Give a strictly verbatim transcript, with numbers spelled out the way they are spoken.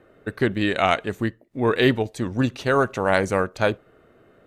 There could be, uh, if we were able to recharacterize our type